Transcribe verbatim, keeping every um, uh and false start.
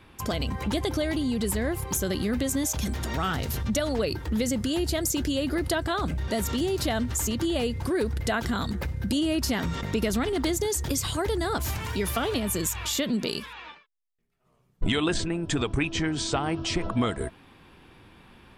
Planning. Get the clarity you deserve so that your business can thrive. Don't wait. Visit B H M C P A group dot com. That's B H M C P A group dot com. B H M, because running a business is hard enough. Your finances shouldn't be. You're listening to The Preacher's Side Chick Murdered.